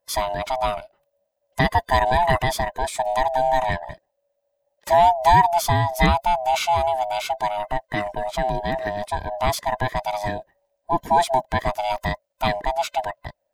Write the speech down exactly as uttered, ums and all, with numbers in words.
सांगायचे देणे. ताका करमल घाटासारखं सुंदर दोंगर लागले. थंय दर दिसा जायते देशी आनी विदेशी पर्यटक काणकोणच्या लोलयां हांगाचो अभ्यास करपा खातीर जावं वा खोस भोगपा खातीर येतात तें आमकां दिश्टी पडटा.